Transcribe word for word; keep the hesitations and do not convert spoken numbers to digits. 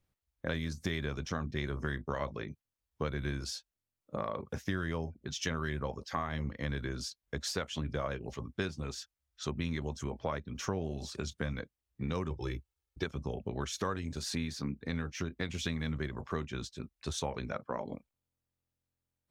And I use data, the term data, very broadly, but it is uh, ethereal. It's generated all the time, and it is exceptionally valuable for the business. So being able to apply controls has been notably difficult, but we're starting to see some inter- interesting and innovative approaches to, to solving that problem.